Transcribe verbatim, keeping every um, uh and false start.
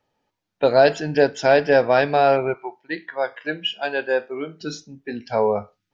Bereits in der Zeit der Weimarer Republik war Klimsch einer der berühmtesten Bildhauer.